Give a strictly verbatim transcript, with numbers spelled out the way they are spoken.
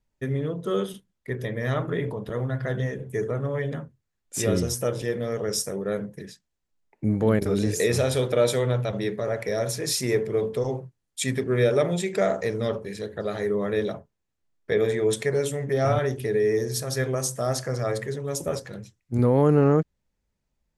diez minutos que tenés hambre y encontrar una calle que es la novena y vas a Sí, estar lleno de restaurantes. bueno, Entonces, listo. esa es otra zona también para quedarse. Si de pronto, si tu prioridad es la música, el norte, cerca de la Jairo Varela. Pero si vos querés rumbear y querés hacer las tascas, ¿sabes qué son las tascas? No, no, no.